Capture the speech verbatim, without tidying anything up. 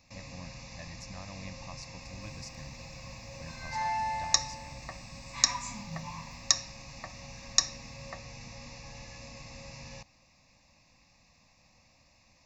I've learned that it's not only impossible to live as Gandalf, but impossible to die as Gandalf. That's enough.